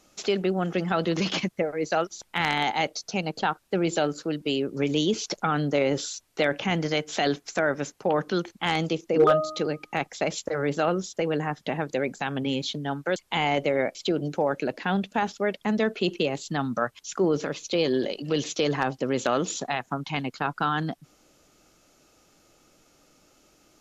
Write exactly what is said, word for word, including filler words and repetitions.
still be wondering how do they get their results. Uh, at ten o'clock, the results will be released on this, their candidate self-service portal. And if they want to access their results, they will have to have their examination numbers, uh, their student portal account password and their P P S number. Schools are still will still have the results uh, from ten o'clock on.